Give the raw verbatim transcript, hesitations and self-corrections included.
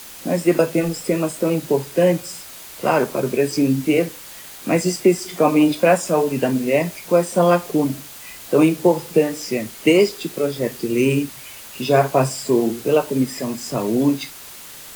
nós debatemos temas tão importantes, claro, para o Brasil inteiro, mas especificamente para a saúde da mulher, ficou essa lacuna. Então, a importância deste projeto de lei, que já passou pela Comissão de Saúde,